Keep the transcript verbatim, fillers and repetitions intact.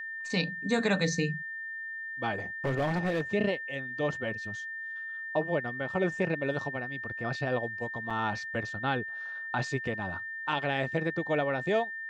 Sí, yo creo que sí. Vale, pues vamos a hacer el cierre en dos versos. O bueno, mejor el cierre me lo dejo para mí porque va a ser algo un poco más personal. Así que nada, agradecerte tu colaboración